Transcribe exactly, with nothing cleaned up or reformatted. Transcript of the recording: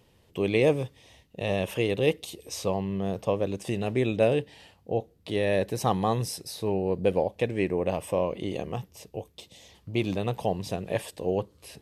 fotoelev eh, Fredrik som tar väldigt fina bilder, och eh, tillsammans så bevakade vi då det här för E M:et, och bilderna kom sen efteråt